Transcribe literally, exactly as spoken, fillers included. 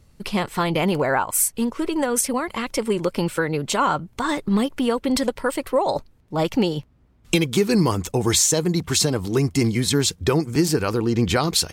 you can't find anywhere else, including those who aren't actively looking for a new job, but might be open to the perfect role, like me. In a given month, over seventy percent of LinkedIn users don't visit other leading job sites.